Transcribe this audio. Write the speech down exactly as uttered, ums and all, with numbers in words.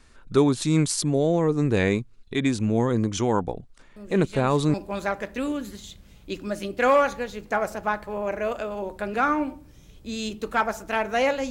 Though it seems smaller than they, it is more inexorable. In a thousand... Com os alcatruzes e com umas entrosgas, e estava-se a vaca ou o cangão, e tocava-se atrás dela.